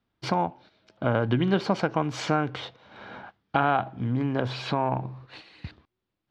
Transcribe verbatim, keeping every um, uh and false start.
euh, de mille neuf cent cinquante-cinq à mille neuf cent